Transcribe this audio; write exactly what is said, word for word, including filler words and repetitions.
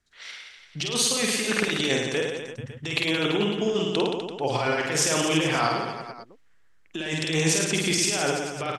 Yo soy fiel creyente de que en algún punto, ojalá que sea muy lejano, la inteligencia artificial va